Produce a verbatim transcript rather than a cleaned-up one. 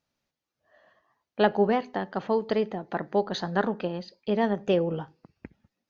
La coberta, que fou treta per por que s'enderroqués, era de teula.